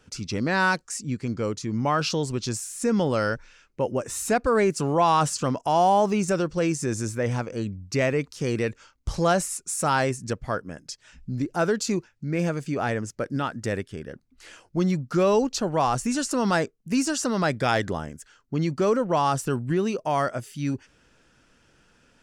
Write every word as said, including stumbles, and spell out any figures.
T J Maxx. You can go to Marshalls, which is similar. But what separates Ross from all these other places is they have a dedicated plus size department. The other two may have a few items, but not dedicated. When you go to Ross, these are some of my these are some of my guidelines. When you go to Ross, there really are a few